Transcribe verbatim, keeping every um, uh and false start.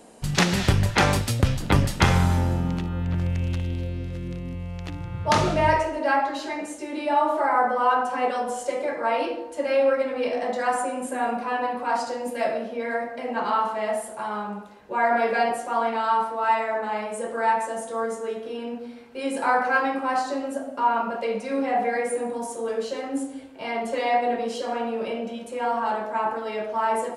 Welcome back to the Doctor Shrink Studio for our blog titled Stick It Right. Today we're going to be addressing some common questions that we hear in the office. Um, why are my vents falling off? Why are my zipper access doors leaking? These are common questions, um, but they do have very simple solutions. And today I'm going to be showing you in detail how to properly apply zipper